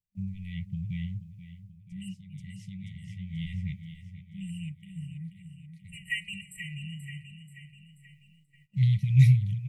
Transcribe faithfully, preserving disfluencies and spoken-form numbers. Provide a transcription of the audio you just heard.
มีคนหนึ่ง